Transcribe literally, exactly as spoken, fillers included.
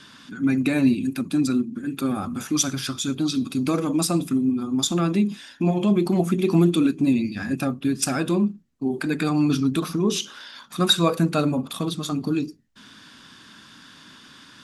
مجاني. انت بتنزل، انت بفلوسك الشخصيه بتنزل بتتدرب مثلا في المصانع دي. الموضوع بيكون مفيد ليكم انتوا الاثنين، يعني انت بتساعدهم وكده كده هم مش بيدوك فلوس. وفي نفس الوقت انت لما بتخلص مثلا كل